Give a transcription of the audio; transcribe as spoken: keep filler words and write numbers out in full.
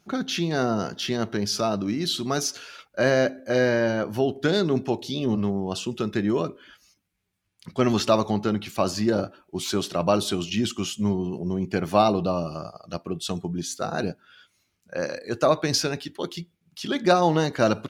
Nunca tinha, tinha pensado isso, mas é, é, voltando um pouquinho no assunto anterior, quando você estava contando que fazia os seus trabalhos, os seus discos no, no intervalo da, da produção publicitária, é, eu estava pensando aqui, pô, que, que legal, né, cara?